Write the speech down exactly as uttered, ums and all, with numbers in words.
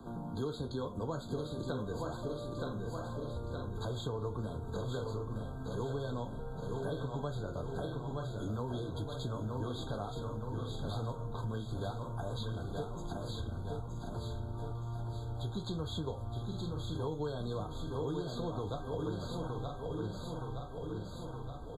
業績を伸ばしてきたのですが、大正ろくねんろくがつ、両小屋の大黒柱だった井上熟地の漁師から店の雲行きが怪しくなって怪しくなって熟地の死後、両小屋にはお家騒動が起こりました。